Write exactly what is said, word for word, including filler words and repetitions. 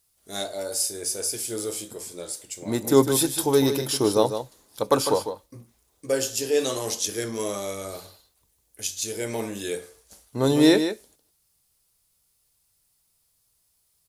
Ouais, ouais, c'est c'est assez philosophique au final ce que tu me Mais t'es racontes. obligé de trouver quelque chose, hein. T'as pas le choix. Bah, je dirais, non, non, je dirais, moi, je dirais m'ennuyer. M'ennuyer?